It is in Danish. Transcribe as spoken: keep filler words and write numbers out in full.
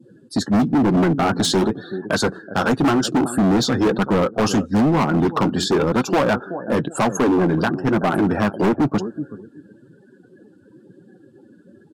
minimum, hvor man bare kan sætte. Altså, der er rigtig mange små finesser her, der gør også juraen lidt kompliceret, og der tror jeg, at fagforeningerne langt hen ad vejen vil have ryggen på